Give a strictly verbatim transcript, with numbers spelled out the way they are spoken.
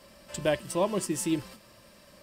to back. It's a lot more C C.